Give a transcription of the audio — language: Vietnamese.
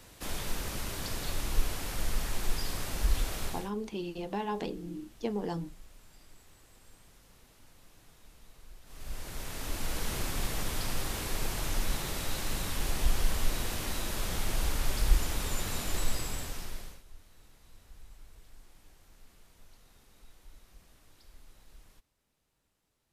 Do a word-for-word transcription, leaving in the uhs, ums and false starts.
Cầu lông thì bao lâu bạn chơi một lần?